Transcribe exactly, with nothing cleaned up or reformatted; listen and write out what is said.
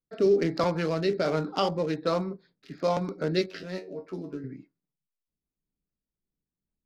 Le château est environné par un arboretum qui forme un écrin autour de lui.